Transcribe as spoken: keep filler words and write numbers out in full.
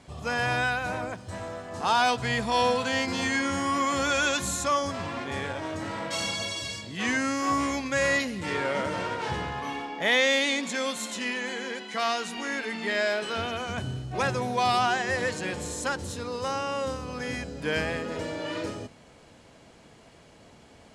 There, I'll be holding you so near. You may hear angels cheer, 'cause we're together. Weatherwise, it's such a lovely day.